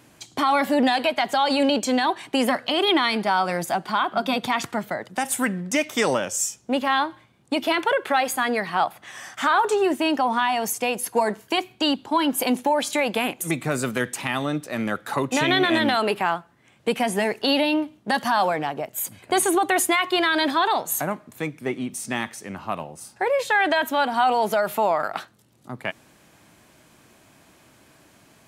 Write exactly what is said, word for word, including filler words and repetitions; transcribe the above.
Power Food Nugget, that's all you need to know. These are eighty-nine dollars a pop. Okay, cash preferred. That's ridiculous. Mikhail, you can't put a price on your health. How do you think Ohio State scored fifty points in four straight games? Because of their talent and their coaching. No, no, no, and... no, no, Mikhail. Because they're eating the Power Nuggets. Okay. This is what they're snacking on in huddles. I don't think they eat snacks in huddles. Pretty sure that's what huddles are for. Okay.